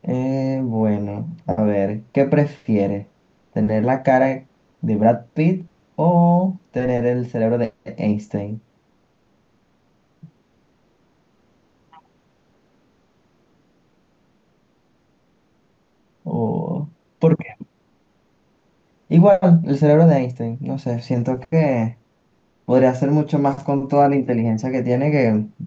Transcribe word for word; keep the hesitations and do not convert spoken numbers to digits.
Eh, bueno, a ver, ¿qué prefieres? ¿Tener la cara de Brad Pitt o tener el cerebro de Einstein? O, ¿por qué? Igual, el cerebro de Einstein, no sé, siento que podría hacer mucho más con toda la inteligencia que tiene que